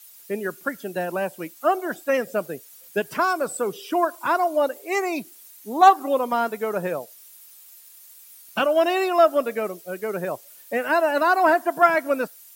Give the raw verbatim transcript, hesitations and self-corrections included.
in your preaching, Dad, last week. Understand something. The time is so short, I don't want any loved one of mine to go to hell. I don't want any loved one to go to uh, go to hell. And I, and I don't have to brag when this